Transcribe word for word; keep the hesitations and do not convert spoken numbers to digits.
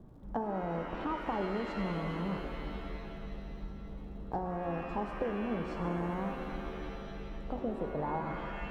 เอ่อถ้าไฟไม่ช้าเอ่อคอสตูมไม่ช้าก็คงเสร็จไปแล้วค่ะ